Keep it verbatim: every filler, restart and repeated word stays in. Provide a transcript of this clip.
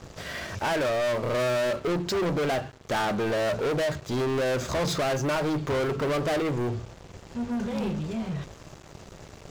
Alors, euh, autour de la table, Aubertine, Françoise, Marie-Paul, comment allez-vous? Très bien.